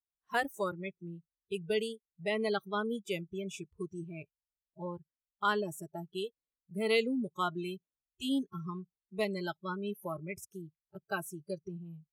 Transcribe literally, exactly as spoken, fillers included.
ہر format میں ایک بڑی بین الاقوامی چیمپئن شپ ہوتی ہے اور اعلیٰ سطح کے گھریلو مقابلے تین اہم بین الاقوامی فارمیٹس کی عکاسی کرتے ہیں۔